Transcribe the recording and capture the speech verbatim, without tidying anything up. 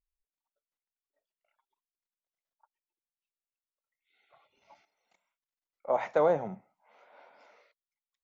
احتواهم.